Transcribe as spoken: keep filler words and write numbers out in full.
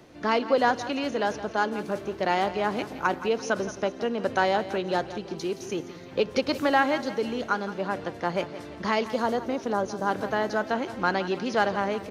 घायल को इलाज के लिए जिला अस्पताल में भर्ती कराया गया है। आरपीएफ सब इंस्पेक्टर ने बताया ट्रेन यात्री की जेब से एक टिकट मिला है जो दिल्ली आनंद विहार तक का है। घायल की हालत में फिलहाल सुधार बताया जाता है। माना यह भी जा रहा है कि